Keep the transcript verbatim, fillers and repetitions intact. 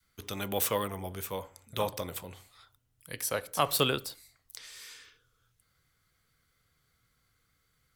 Utan det är bara frågan om var vi får datan ifrån. Exakt. Absolut.